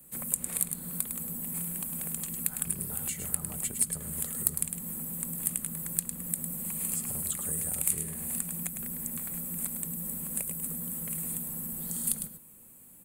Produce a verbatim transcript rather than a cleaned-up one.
I'm not sure how much it's coming through. Sounds great out here.